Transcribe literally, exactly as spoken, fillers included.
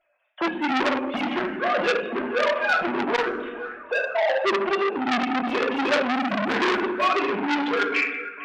To see what future projects would sell out in the works, that also doesn't mean that you have to research.